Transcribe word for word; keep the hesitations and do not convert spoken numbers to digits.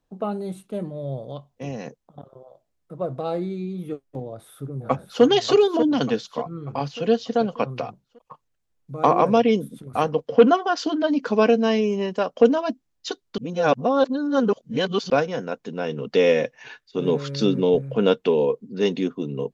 パンにしても、ええ。あの、やっぱり倍以上はするんじゃないあ、ですかね。そんなにするもんなんですか？うん、あ、それは知らなかった。うん、倍あ、ぐらいあまり、しますあの、よ。粉はそんなに変わらない値段。粉はちょっとみんな、まあ、なんだ、宮の倍にはなってないので、そえの普通の粉ー、と全粒粉の